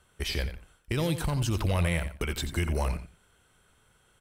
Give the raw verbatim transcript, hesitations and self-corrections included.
It only comes with one amp, but it's a good one.